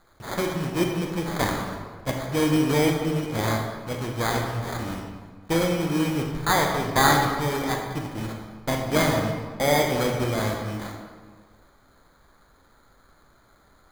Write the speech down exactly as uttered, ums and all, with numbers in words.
taking businesses down that slowly roll through the air with a rising speed, filling the room with powerful vibratory activities that run all the regularities.